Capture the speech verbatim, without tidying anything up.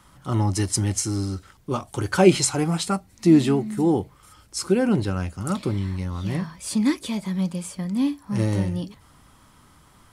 あの絶滅はこれ回避されましたっていう状況を作れるんじゃないかなと、人間はね。いやしなきゃダメですよね本当に、えー